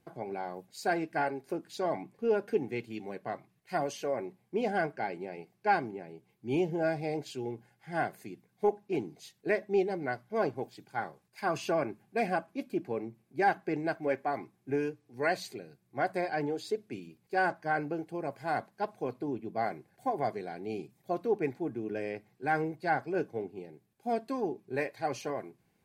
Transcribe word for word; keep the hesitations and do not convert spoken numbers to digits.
ของลาวใส่การฝึกซ้อมเพื่อขึ้นเวทีมวยปั้มท้าวซ้อนมีร่างกายใหญ่กล้ามใหญ่มีเหือแหงสูงห้าฟีตหกอินช์และมีน้ำหนักหนึ่งร้อยหกสิบปอนด์ท้าวซ้อนได้รับอิทธิพลอยากเป็นนักมวยปั้มหรือ wrestler มาแต่อายุสิบปีจากการเบิ่งโทรภาพกับพ่อตู้อยู่บ้านเพราะว่าเวลานี้พ่อตู้เป็นผู้ดูแลหลังจากเลิกโรงเรียนพ่อตู้และท้าวซ้อน